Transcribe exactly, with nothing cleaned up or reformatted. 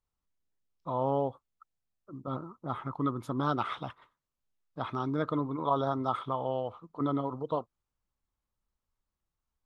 اه، ده احنا كنا بنسميها نحلة. احنا عندنا كانوا بنقول عليها النحلة، اه كنا نربطها.